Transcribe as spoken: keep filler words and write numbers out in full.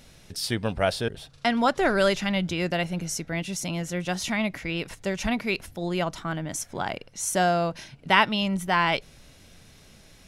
It's super impressive. And what they're really trying to do that I think is super interesting is they're just trying to create, they're trying to create fully autonomous flight. So that means that